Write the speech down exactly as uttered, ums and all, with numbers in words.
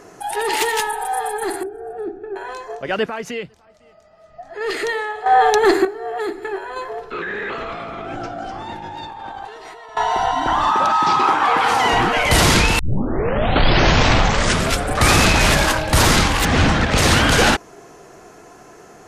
Regardez par ici.